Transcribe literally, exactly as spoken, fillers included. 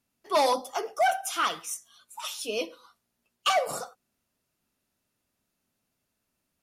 bod yn gwrtais, felly ewch